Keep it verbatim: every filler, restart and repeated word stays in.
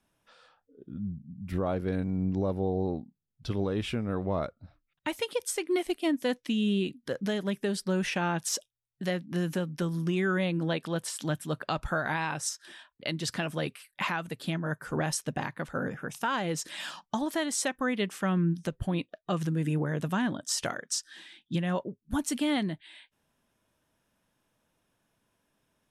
drive-in level titillation or what? I think it's significant that the, the, the like those low shots, that the, the the leering, like let's let's look up her ass and just kind of like have the camera caress the back of her her thighs. All of that is separated from the point of the movie where the violence starts. You know, once again,